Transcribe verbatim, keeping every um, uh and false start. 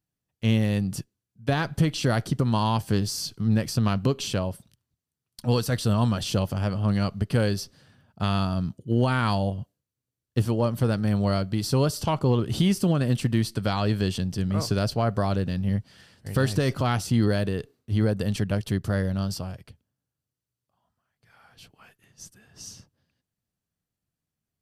And that picture I keep in my office next to my bookshelf. Well, it's actually on my shelf. I haven't hung up because, um, wow, if it wasn't for that man, where I'd be. So let's talk a little bit. He's the one that introduced the Valley Vision to me. Oh. So that's why I brought it in here. Very First nice. day of class, he read it. He read the introductory prayer, and I was like, oh my gosh, what is this?